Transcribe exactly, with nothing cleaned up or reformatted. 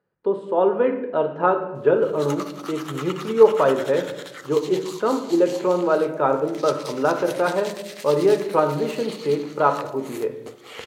तो सॉल्वेंट अर्थात जल अणु एक न्यूक्लियोफाइल है जो इस कम इलेक्ट्रॉन वाले कार्बन पर हमला करता है और यह ट्रांजिशन स्टेट प्राप्त होती है।